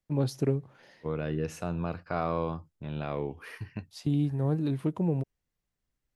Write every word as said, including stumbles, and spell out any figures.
mostró. Por ahí están marcados en la U. Sí, no, él, él fue como